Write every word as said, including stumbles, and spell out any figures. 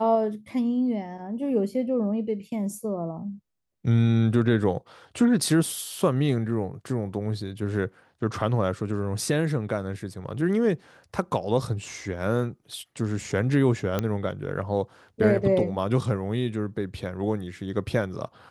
后看姻缘，就有些就容易被骗色了。嗯，就这种，就是其实算命这种这种东西，就是就是传统来说，就是这种先生干的事情嘛，就是因为他搞得很玄，就是玄之又玄那种感觉，然后别人也不懂对对嘛，就很容易就是被骗。如果你是一个骗子，